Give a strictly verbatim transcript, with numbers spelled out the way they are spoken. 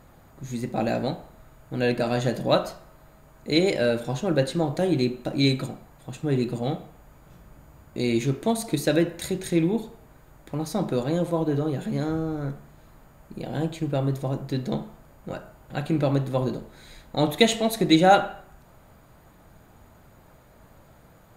que je vous ai parlé avant. On a le garage à droite. Et euh, franchement, le bâtiment en taille, il est, il est grand. Franchement, il est grand. Et je pense que ça va être très très lourd. Pour l'instant, on peut rien voir dedans. Il n'y a rien... Il n'y a rien qui nous permet de voir dedans. Ouais, rien qui nous permet de voir dedans. En tout cas, je pense que déjà...